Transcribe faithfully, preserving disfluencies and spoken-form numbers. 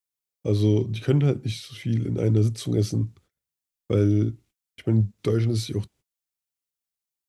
Also, die können halt nicht so viel in einer Sitzung essen, weil ich meine, Deutschland ist ja auch